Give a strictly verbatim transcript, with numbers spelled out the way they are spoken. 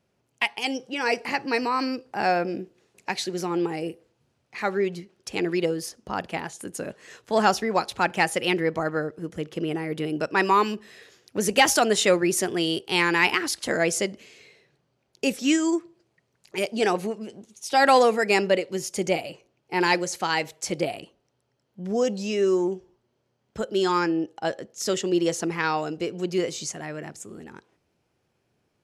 I, and, you know, I have my mom um, actually was on my How Rude Tanneritos podcast. It's a Full House rewatch podcast that Andrea Barber, who played Kimmy, and I are doing. But my mom was a guest on the show recently, and I asked her, I said, if you, you know, start all over again, but it was today, and I was five today, would you put me on uh, social media somehow and be, would do that? She said, I would absolutely not.